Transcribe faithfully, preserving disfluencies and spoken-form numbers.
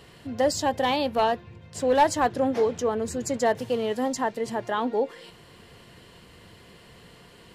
दस छात्राएं व सोलह छात्रों को जो अनुसूचित जाति के निर्धन छात्र छात्राओं को